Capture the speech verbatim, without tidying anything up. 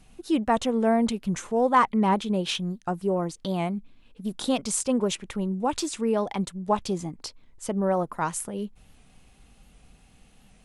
You'd better learn to control that imagination of yours, Anne, if you can't distinguish between what is real and what isn't, said Marilla crossly.